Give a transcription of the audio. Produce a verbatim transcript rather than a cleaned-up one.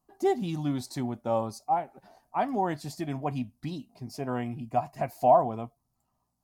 did he lose to with those? I, I'm more interested in what he beat, considering he got that far with them.